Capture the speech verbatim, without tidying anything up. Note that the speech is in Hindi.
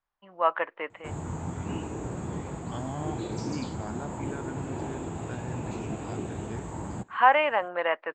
हुआ करते थे। अ, नहीं काला-पीला रंग मुझे लगता है नहीं था पहले। हरे रंग में रहते